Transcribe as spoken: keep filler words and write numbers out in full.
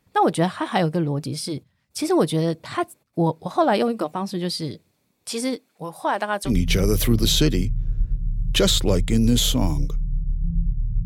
那我觉得他还有一个逻辑是，其实我觉得他我我后来用一个方式，就是其实我后来大概就 each other through the city, just like in this song.